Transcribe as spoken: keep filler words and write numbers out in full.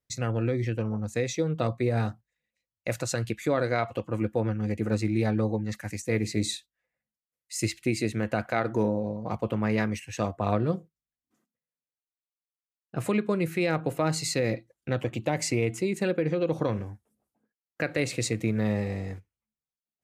συναρμολόγηση των μονοθέσεων, τα οποία έφτασαν και πιο αργά από το προβλεπόμενο για τη Βραζιλία λόγω μιας καθυστέρησης στις πτήσεις με τα κάργο από το Μαϊάμι στο Σάο Πάολο. Αφού λοιπόν η φι έι έι αποφάσισε να το κοιτάξει έτσι, ήθελε περισσότερο χρόνο. Κατέσχεσε την,